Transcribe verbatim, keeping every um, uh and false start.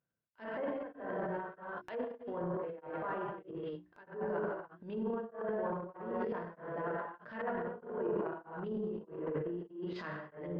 ꯑꯇꯩ ꯃꯇꯝꯗ ꯑꯩ ꯐꯣꯟ ꯀꯌꯥ ꯄꯥꯏꯗꯦ, ꯑꯗꯨꯒ ꯃꯤꯉꯣꯟꯗ ꯐꯣꯟ ꯋꯥꯔꯤ ꯁꯥꯟꯅꯕꯗ ꯈꯔ ꯃꯔꯨ ꯑꯣꯏꯕ ꯃꯤ ꯑꯣꯏꯔꯕꯗꯤ ꯁꯥꯟꯅꯒꯅꯤ꯫